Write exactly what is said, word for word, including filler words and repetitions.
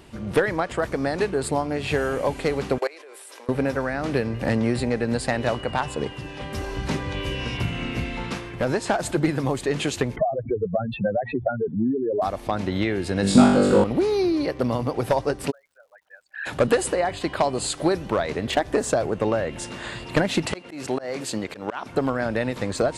Very much recommended as long as you're okay with the weight of moving it around and, and using it in this handheld capacity. Now this has to be the most interesting product of the bunch, and I've actually found it really a lot of fun to use, and it's not just going whee at the moment with all its legs out like this. But this they actually call the Squid Bright, and check this out with the legs. You can actually take these legs and you can wrap them around anything, so that's